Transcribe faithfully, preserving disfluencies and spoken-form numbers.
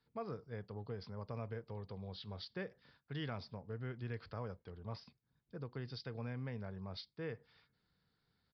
まず、えー、と僕ですね、渡辺徹と申しまして、フリーランスのウェブディレクターをやっております。で、独立してごねんめになりまして、